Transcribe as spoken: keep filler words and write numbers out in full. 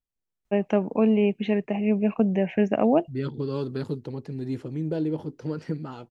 طب قولي، كشري التحرير بياخد فرز اول؟ بياخد اه بياخد طماطم نضيفه. مين بقى اللي بياخد طماطم مع